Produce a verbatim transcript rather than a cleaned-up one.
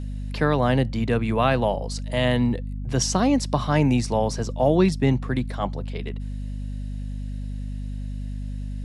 Carolina D W I laws, and the science behind these laws has always been pretty complicated.